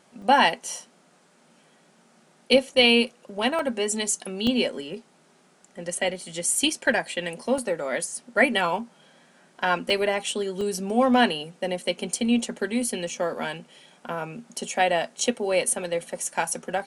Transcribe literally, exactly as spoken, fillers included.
But if they went out of business immediately and decided to just cease production and close their doors right now, um, they would actually lose more money than if they continued to produce in the short run um, to try to chip away at some of their fixed costs of production.